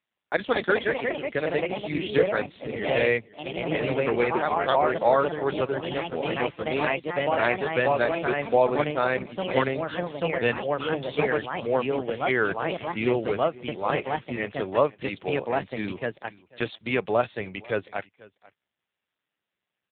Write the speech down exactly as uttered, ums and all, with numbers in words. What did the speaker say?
I just want to encourage you. It's going to make a huge difference in your day and in the way that you probably are towards other people. I know for me, I spend that quality time each morning, then so much more prepared to deal with life and to love people and to just be a blessing because I've